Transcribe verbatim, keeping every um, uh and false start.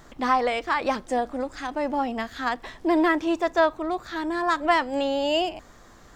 ได้เลยค่ะอยากเจอคุณลูกค้าบ่อยๆนะคะนานๆทีจะเจอคุณลูกค้าน่ารักแบบนี้